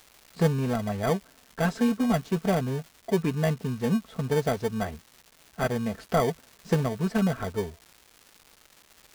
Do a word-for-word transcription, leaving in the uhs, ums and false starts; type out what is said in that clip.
जोंनि लामायाव गासैबो मानसिफ्रानो कभिड नाइनटिन जों सन्देर जाजोबनाय आरो नेक्स्टआव जोंनावबो जानो हागौ।